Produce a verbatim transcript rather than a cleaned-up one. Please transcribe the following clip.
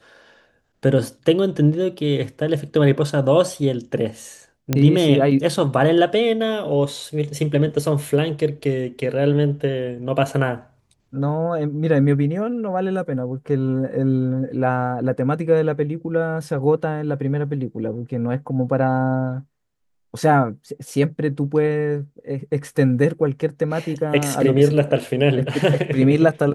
Pero s- tengo entendido que está el efecto mariposa dos y el tres. Sí, sí, Dime, hay, ¿esos valen la pena o si- simplemente son flanker que, que realmente no pasa nada? no, en- mira, en mi opinión no vale la pena porque el- el- la, la temática de la película se agota en la primera película, porque no es como para, o sea, si- siempre tú puedes eh, extender cualquier temática a lo que se, Exprimirla hasta el final. expri- exprimirla hasta